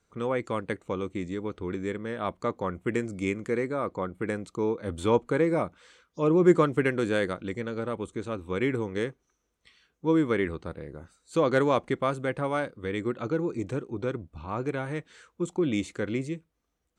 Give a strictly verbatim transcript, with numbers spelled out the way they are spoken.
No eye contact follow कीजिए, वो थोड़ी देर में आपका कॉन्फिडेंस गेन करेगा, कॉन्फिडेंस को एब्जॉर्ब करेगा और वो भी कॉन्फिडेंट हो जाएगा। लेकिन अगर आप उसके साथ वरीड होंगे, वो भी वरीड होता रहेगा। सो so, अगर वो आपके पास बैठा हुआ है, वेरी गुड। अगर वो इधर उधर भाग रहा है, उसको लीश कर लीजिए।